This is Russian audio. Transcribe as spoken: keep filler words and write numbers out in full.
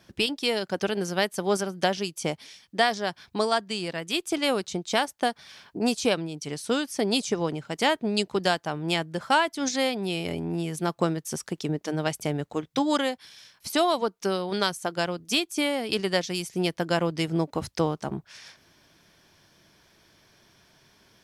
ступеньки, которая называется возраст дожития. Даже молодые родители очень часто ничем не интересуются, ничего не хотят, никуда там не отдыхать уже, не, не знакомиться с какими-то новостями культуры. Все, вот у нас огород, дети, или даже если нет огорода и внуков, то там